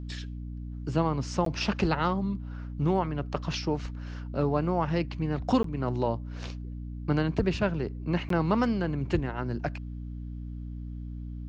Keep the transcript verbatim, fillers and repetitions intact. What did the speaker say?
زمن الصوم بشكل عام نوع من التقشف ونوع هيك من القرب من الله. بدنا ننتبه شغلة، نحن ما بدنا نمتنع عن الأكل